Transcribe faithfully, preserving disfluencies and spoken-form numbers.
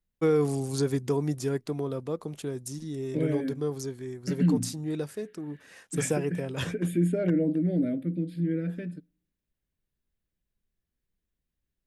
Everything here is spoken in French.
Euh, vous, vous avez dormi directement là-bas, comme tu l'as dit, et le Ouais. lendemain, vous avez, vous avez continué la fête ou ça s'est arrêté là? C'est ça, le lendemain, on a un peu continué la fête.